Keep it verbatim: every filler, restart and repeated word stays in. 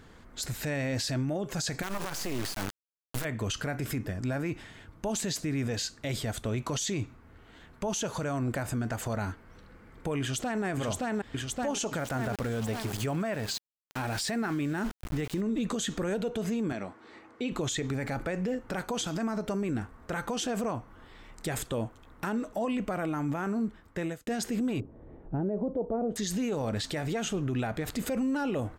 σε mode θα σε κάνω βασίλισσα. Βέγκος, κρατηθείτε. Δηλαδή πόσες στηρίδες έχει αυτό, είκοσι? Πόσο χρεώνουν κάθε μεταφορά? Πολύ σωστά, ένα ευρώ. Σωστά, ένα, σωστά, πόσο ένα, κρατάνε σωστά, τα προϊόντα εκεί? Δύο μέρες. Άρα σε ένα μήνα διακινούν είκοσι προϊόντα το διήμερο. είκοσι επί δεκαπέντε, τριακόσια δέματα το μήνα. τριακόσια ευρώ. Και αυτό αν όλοι παραλαμβάνουν τελευταία στιγμή. Αν εγώ το πάρω στις δύο ώρες και αδειάσω τον ντουλάπι, αυτοί φέρνουν άλλο.